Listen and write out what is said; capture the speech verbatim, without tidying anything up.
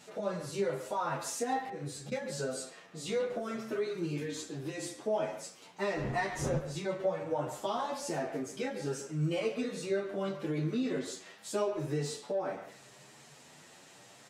zero point zero five seconds gives us zero point three meters this point. And x of zero point one five seconds gives us negative zero point three meters, so this point.